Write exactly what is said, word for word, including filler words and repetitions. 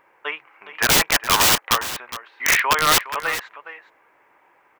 Did I get the right person? You sure you're up for this?